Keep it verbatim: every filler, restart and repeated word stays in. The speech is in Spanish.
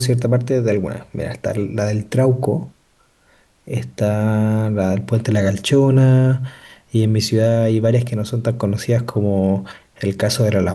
cierta parte de algunas. Mira, está la del Trauco, está la del Puente La Galchona, y en mi ciudad hay varias que no son tan conocidas como el caso de la